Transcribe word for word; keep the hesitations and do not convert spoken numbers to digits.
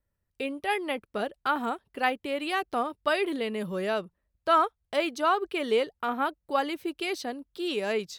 Internet पर अहाँ criteria तँ पढ़ि लेने होयब तँ एहि जॉब के लेल अहाँक क्वालिफिकेशन की अछि।